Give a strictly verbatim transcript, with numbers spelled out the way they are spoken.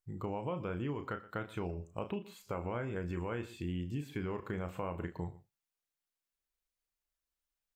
Голова давила, как котел, а тут вставай, одевайся и иди с ведеркой на фабрику.